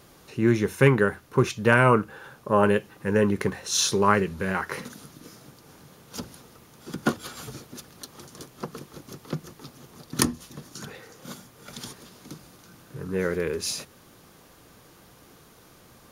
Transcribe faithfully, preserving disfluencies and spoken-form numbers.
to use your finger, push down on it, and then you can slide it back. And there it is.